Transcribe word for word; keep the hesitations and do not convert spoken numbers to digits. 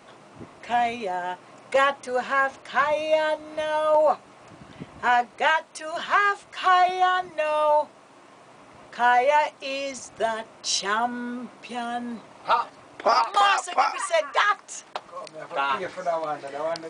Kaya, got to have Kaya now. I got to have Kaya now. Kaya is the champion. Ha! Pa, pa, Master pa. Said that. Come here for that one. That one.